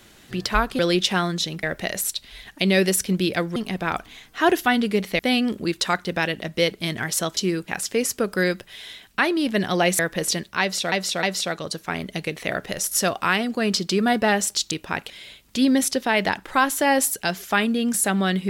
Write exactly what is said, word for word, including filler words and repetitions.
be talking to a really challenging therapist. I know this can be a ring about how to find a good thing. We've talked about it a bit in our Self two Cast Facebook group. I'm even a licensed therapist, and I've, str- I've, str- I've struggled to find a good therapist. So I am going to do my best to do podcast, demystify that process of finding someone who